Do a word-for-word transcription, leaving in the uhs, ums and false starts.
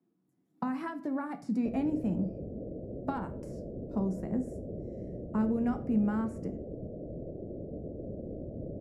I have the right to do anything, but, Paul says, I will not be mastered.